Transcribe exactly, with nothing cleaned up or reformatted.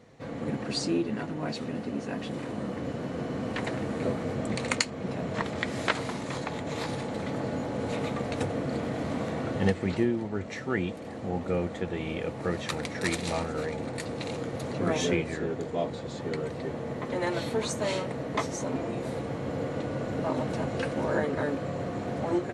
We're going to proceed, and otherwise we're going to do these actions. Go. And if we do retreat, we'll go to the approach and retreat monitoring right. procedure. So the boxes here, right here. And then the first thing, this is something we've not looked at before, and our